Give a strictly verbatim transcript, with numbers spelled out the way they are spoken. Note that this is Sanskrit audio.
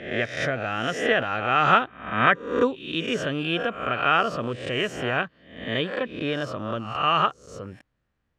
यक्षगानस्य रागाः मट्टु इति सङ्गीतप्रकारसमुच्चयस्य नैकट्येन सम्बद्धाः सन्ति।